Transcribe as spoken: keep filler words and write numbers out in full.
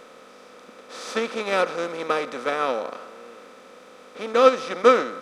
seeking out whom he may devour. He knows your mood.